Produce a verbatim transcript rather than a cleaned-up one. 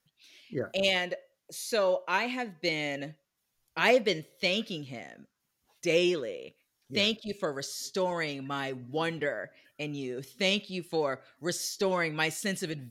Yeah. And so I have been, I have been thanking him daily. Yeah. Thank you for restoring my wonder in you. Thank you for restoring my sense of